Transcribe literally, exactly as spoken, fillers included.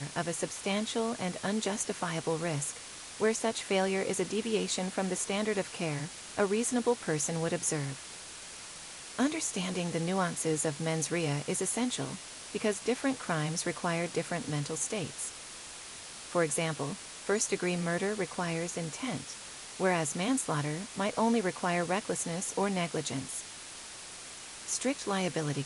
of a substantial and unjustifiable risk. Where such failure is a deviation from the standard of care, a reasonable person would observe. Understanding the nuances of mens rea is essential, because different crimes require different mental states. For example, first-degree murder requires intent, whereas manslaughter might only require recklessness or negligence. Strict liability